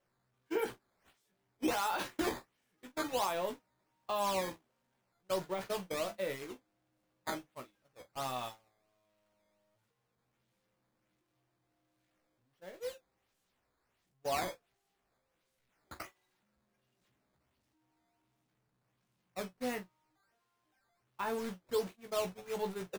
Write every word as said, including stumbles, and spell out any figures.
Yeah, it's been wild. Um, no breath of the A. I'm funny. Okay. Uh. What? Again, I was joking about being able to